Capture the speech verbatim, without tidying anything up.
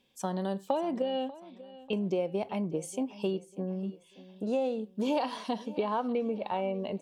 zu einer neuen Folge, in der wir ein bisschen haten. Yay! Wir, wir haben nämlich ein